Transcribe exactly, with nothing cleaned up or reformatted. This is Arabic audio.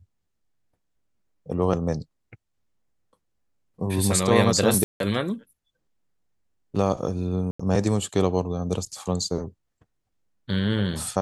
اللغة الألماني. في ثانوية والمستوى ما مثلا درست بي... ألماني؟ لا ال- ما هي دي مشكلة برضه، يعني درست فرنساوي. امم